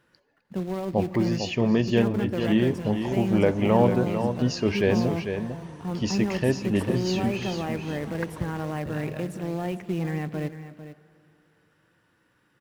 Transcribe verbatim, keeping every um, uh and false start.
En position médiane-médiée, on trouve la glande lysogène qui sécrète les tissus.